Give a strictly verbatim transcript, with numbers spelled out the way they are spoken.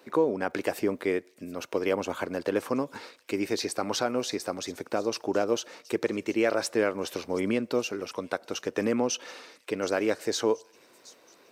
una aplicación que nos podríamos bajar en el teléfono que dice si estamos sanos, si estamos infectados, curados, que permitiría rastrear nuestros movimientos, los contactos que tenemos, que nos daría acceso